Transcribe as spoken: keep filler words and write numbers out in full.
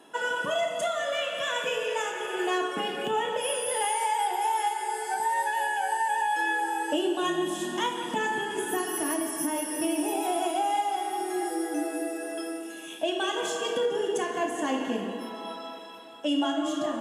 এই মানুষ একটা দুই চাকার সাইকেল, এই মানুষ কিন্তু দুই চাকার সাইকেল। এই মানুষটা